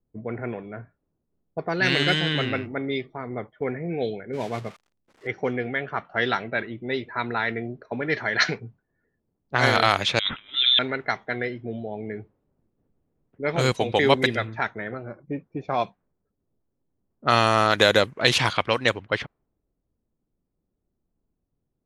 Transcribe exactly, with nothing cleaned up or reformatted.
บนถนนนะเพราะตอนแรกมันก็มันมันมันมีความแบบชวนให้งงอ่ะนึกออกว่าแบบไอ้คนนึงแม่งขับถอยหลังแต่อีกในอีกไทม์ไลน์นึงเขาไม่ได้ถอยหลังอ่าอ่าใช่มันมันกลับกันในอีกมุมมองนึงแล้วของผมผมว่ามีแบบฉากไหนบ้างฮะที่ที่ชอบอ่าเดี๋ยวเดี๋ยวไอ้ฉากขับรถเนี่ยผมก็ชอบ